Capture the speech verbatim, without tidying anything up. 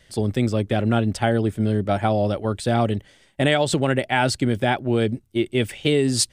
and things like that. I'm not entirely familiar about how all that works out. And and I also wanted to ask him if that would, if his